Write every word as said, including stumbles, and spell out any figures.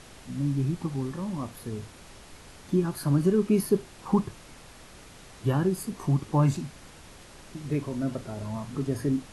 मैं यही तो बोल रहा हूँ आपसे कि आप समझ रहे हो कि इससे फूड, यार इससे फूड पॉइजन, देखो मैं बता रहा हूँ आपको, जैसे